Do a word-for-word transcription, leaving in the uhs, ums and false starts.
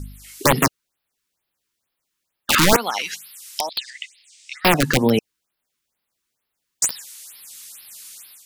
Your life altered irrevocably.